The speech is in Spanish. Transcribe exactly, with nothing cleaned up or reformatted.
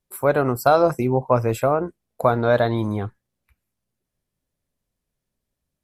Fueron usados dibujos de John cuando era niño.